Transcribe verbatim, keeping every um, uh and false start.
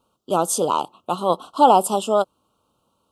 咬起来，然后后来才说